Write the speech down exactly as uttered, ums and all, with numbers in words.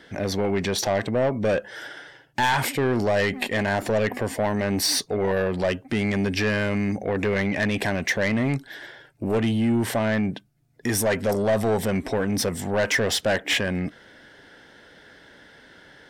as what we just talked about, but after like an athletic performance or like being in the gym or doing any kind of training, what do you find is like the level of importance of retrospection?